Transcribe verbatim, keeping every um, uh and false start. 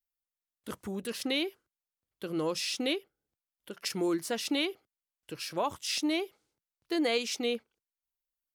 der Puderschnee, der Nassschnee, der geschmolzene Schnee, der Schwarzschnee, der Neuschnee.